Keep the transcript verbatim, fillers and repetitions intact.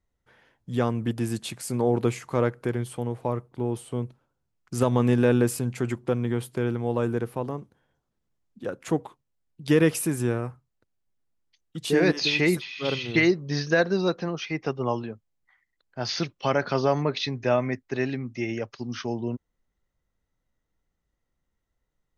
Yan bir dizi çıksın, orada şu karakterin sonu farklı olsun. Zaman ilerlesin, çocuklarını gösterelim, olayları falan. Ya çok gereksiz ya. Evet, İçeriği de hiç şey zevk vermiyor. şey dizilerde zaten o şey tadını alıyor. Yani sırf para kazanmak için devam ettirelim diye yapılmış olduğunu